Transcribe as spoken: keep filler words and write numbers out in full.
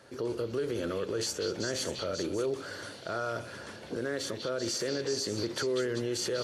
Oblivion, or at least the National Party will. Uh, the National Party senators in Victoria and New South